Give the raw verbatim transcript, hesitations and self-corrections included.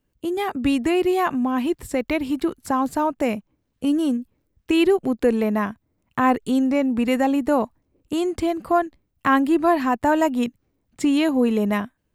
ᱤᱧᱟᱹᱜ ᱵᱤᱫᱟᱹᱭ ᱨᱮᱭᱟᱜ ᱢᱟᱹᱦᱤᱛ ᱥᱮᱴᱮᱨ ᱦᱤᱡᱩᱜ ᱥᱟᱶ ᱥᱟᱶᱛᱮ ᱤᱧᱤᱧ ᱛᱤᱨᱩᱵ ᱩᱛᱟᱹᱨ ᱞᱮᱱᱟ ᱟᱨ ᱤᱧᱨᱮᱱ ᱵᱤᱨᱟᱹᱫᱟᱹᱞᱤ ᱫᱚ ᱤᱧ ᱴᱷᱮᱱ ᱠᱷᱚᱱ ᱟᱸᱜᱤᱵᱷᱟᱨ ᱦᱟᱛᱟᱣ ᱞᱟᱹᱜᱤᱫ ᱪᱤᱭᱟᱹ ᱦᱩᱭ ᱞᱮᱱᱟ ᱾